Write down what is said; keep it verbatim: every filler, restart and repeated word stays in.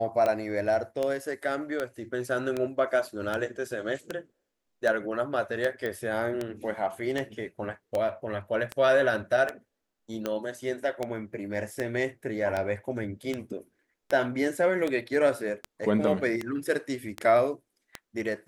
como para nivelar todo ese cambio, estoy pensando en un vacacional este semestre de algunas materias que sean pues afines, que con las, con las cuales pueda adelantar y no me sienta como en primer semestre y a la vez como en quinto. También sabes lo que quiero hacer, es como Cuéntame. pedirle un certificado directamente